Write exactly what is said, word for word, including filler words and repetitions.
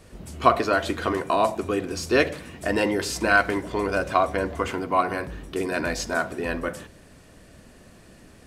puck is actually coming off the blade of the stick, and then you're snapping, pulling with that top hand, pushing with the bottom hand, getting that nice snap at the end. But